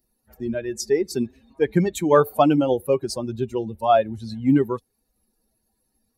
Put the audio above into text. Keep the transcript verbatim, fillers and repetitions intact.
the United States and commit to our fundamental focus on the digital divide, which is a universal